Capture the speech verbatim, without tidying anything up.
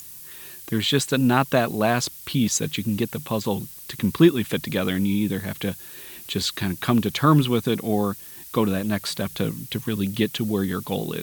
There's just a, not that last piece that you can get the puzzle to completely fit together, and you either have to just kind of come to terms with it or go to that next step to, to really get to where your goal is.